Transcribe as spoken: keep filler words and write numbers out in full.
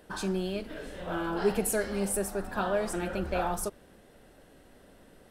you need. Uh, we could certainly assist with colors, and I think they also